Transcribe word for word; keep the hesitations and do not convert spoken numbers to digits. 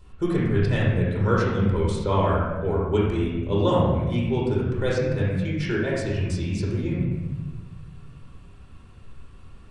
Who can pretend that commercial imposts are, or would be, alone equal to the present and future exigencies of the Union?